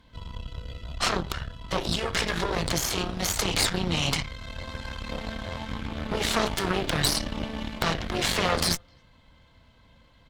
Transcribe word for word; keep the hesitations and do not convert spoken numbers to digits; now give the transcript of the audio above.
Hope that you can avoid the same mistakes we made. We fought the Reapers, but we failed to